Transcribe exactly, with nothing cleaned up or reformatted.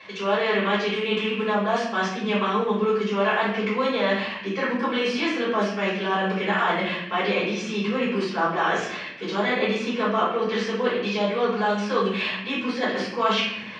Juara remaja dunia dua ribu enam belas pastinya mahu memburu kejuaraan keduanya di terbuka Malaysia selepas meraih gelaran berkenaan pada edisi dua ribu sembilan belas. Kejuaraan edisi ke empat puluh tersebut dijadual berlangsung di Pusat Squash